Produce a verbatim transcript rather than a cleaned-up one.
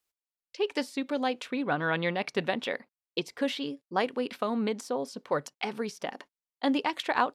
Take the Superlight Tree Runner on your next adventure. Its cushy, lightweight foam midsole supports every step, and the extra outsole